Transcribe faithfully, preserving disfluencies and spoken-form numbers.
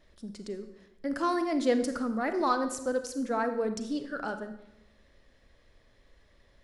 to do, and calling on Jim to come right along and split up some dry wood to heat her oven.